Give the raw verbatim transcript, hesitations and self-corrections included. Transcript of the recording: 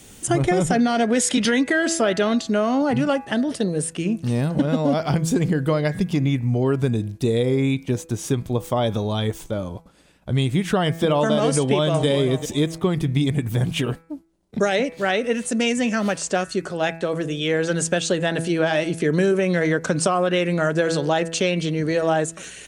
I guess I'm not a whiskey drinker, so I don't know. I do like Pendleton whiskey. Yeah, well, I, I'm sitting here going, I think you need more than a day just to simplify the life, though. I mean, if you try and fit all For that into people, one day, it's it's going to be an adventure. Right, right. And it's amazing how much stuff you collect over the years, and especially then if you uh, if you're moving or you're consolidating or there's a life change and you realize